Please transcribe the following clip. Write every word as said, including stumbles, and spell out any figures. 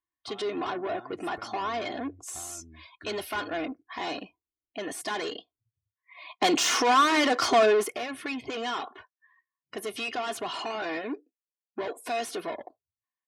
to do my work with my clients in the front room, hey, in the study, and try to close everything up. Because if you guys were home, well, first of all,